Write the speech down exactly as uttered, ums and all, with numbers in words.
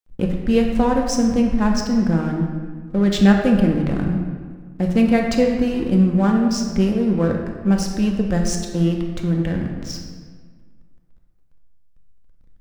If it be a thought of something past and gone, for which nothing can be done, I think activity in one's daily work must be the best aid to endurance.